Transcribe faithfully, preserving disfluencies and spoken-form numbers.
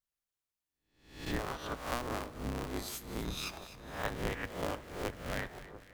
He also co-wrote the movie's theme song, Heavy Airport Radio.